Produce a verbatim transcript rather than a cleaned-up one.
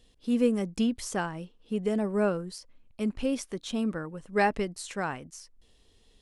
Heaving a deep sigh, he then arose and paced the chamber with rapid strides.